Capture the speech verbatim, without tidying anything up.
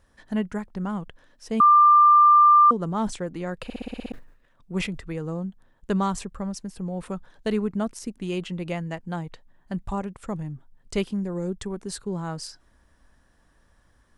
and had dragged him out, saying he would kill the master at the arcade. Wishing to be alone, the master promised Mister Morpher that he would not seek the agent again that night, and parted from him, taking the road toward the schoolhouse.